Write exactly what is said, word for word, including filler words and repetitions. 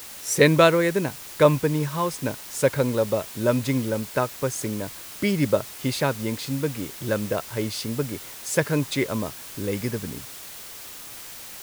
ꯁꯦꯟꯕꯥꯔꯣꯏ ꯑꯗꯨꯅ ꯀꯝꯄꯅꯤ ꯍꯥꯎꯁꯅ ꯁꯛꯈꯪꯂꯕ ꯂꯝꯖꯤꯡ ꯂꯝꯇꯥꯛꯄꯁꯤꯡꯅ ꯄꯤꯔꯤꯕ ꯍꯤꯁꯥꯚ ꯌꯦꯡꯁꯤꯟꯕꯒꯤ ꯂꯝꯗ ꯍꯩꯁꯤꯡꯕꯒꯤ ꯁꯛꯈꯪꯆꯦ ꯑꯃ ꯂꯩꯒꯗꯕꯅꯤ꯫